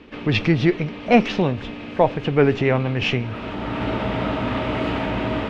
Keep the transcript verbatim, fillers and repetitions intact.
which gives you an excellent profitability on the machine.